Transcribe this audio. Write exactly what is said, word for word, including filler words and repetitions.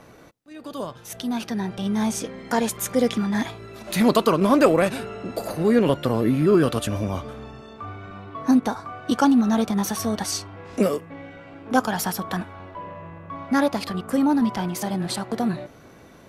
ということは好きな人なんていないし、彼氏作る気もない。でもだったらなんで俺、こういうのだったらユウヤたちの方が。あんたいかにも慣れてなさそうだし、だから誘ったの。慣れた人に食い物みたいにされるの尺だもん。